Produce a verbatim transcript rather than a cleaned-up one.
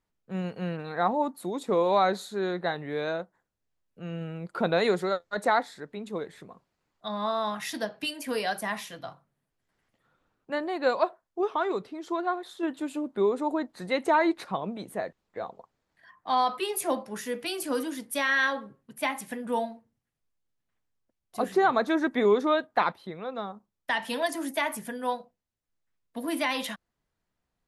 嗯嗯，然后足球的话是感觉，嗯，可能有时候要加时，冰球也是吗？哦，是的，冰球也要加时的。那那个，哦，我好像有听说他是就是比如说会直接加一场比赛这样吗？哦，冰球不是，冰球就是加五加几分钟，就哦，是这样吗？就是比如说打平了呢？打平了就是加几分钟，不会加一场。